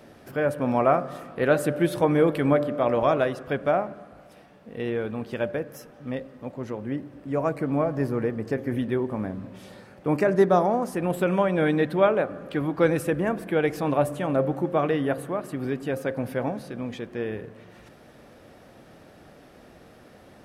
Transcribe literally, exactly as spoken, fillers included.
À ce moment-là, et là c'est plus Roméo que moi qui parlera, là il se prépare et euh, donc il répète, mais donc aujourd'hui il n'y aura que moi, désolé, mais quelques vidéos quand même. Donc Aldébaran, c'est non seulement une, une étoile que vous connaissez bien, parce que Alexandre Astier en a beaucoup parlé hier soir, si vous étiez à sa conférence, et donc j'étais